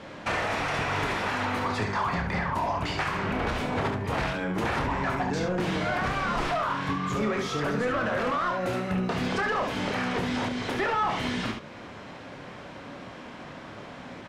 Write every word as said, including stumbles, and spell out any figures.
我最讨厌别人摸我屁股。安静！你以为小这边乱打人吗？站住！别跑！